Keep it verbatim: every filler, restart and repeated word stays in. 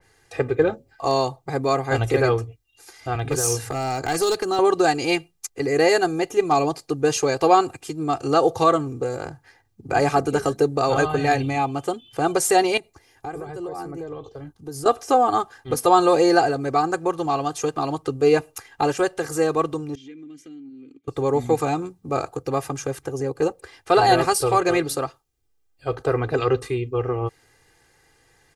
تحب كده؟ اه بحب اقرا حاجات انا كتيره كده جدا. قوي. انا كده بس قوي. فعايز اقول لك ان انا برضو يعني ايه، القرايه نمت لي المعلومات الطبيه شويه. طبعا اكيد ما لا اقارن ب... باي حد دخل اكيد. طب او اي اه كليه علميه يعني عامه، فاهم؟ بس يعني ايه، كل عارف انت واحد اللي هو كويس في عندي. مجاله اكتر يعني. بالظبط طبعا اه. بس مم. طبعا اللي هو ايه، لا لما يبقى عندك برضو معلومات، شويه معلومات طبيه على شويه تغذيه برضو من الجيم مثلا كنت بروحه، مم. فاهم؟ ب... كنت بفهم شويه في التغذيه وكده. فلا طب يعني ايه حاسس اكتر حوار جميل بصراحه. إيه اكتر مجال قريت فيه بره؟